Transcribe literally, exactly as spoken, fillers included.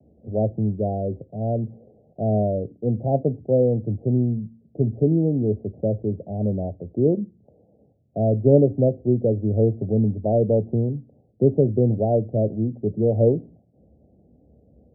watching you guys on uh, in conference play and continue, continuing your successes on and off the field. Uh, join us next week as we host the women's volleyball team. This has been Wildcat Week with your host,